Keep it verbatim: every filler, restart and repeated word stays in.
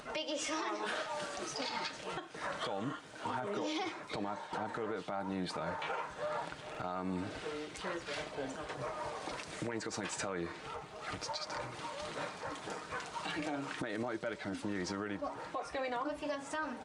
Biggest one. Go on. I have got, Tom, I have got a bit of bad news though. Um, Wayne's got something to tell you. Just tell him. Mate, it might be better coming from you. He's a really... What, what's going on? What have you guys done?